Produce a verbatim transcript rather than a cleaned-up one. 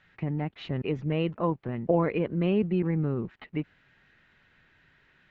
connection is made open or it may be removed. The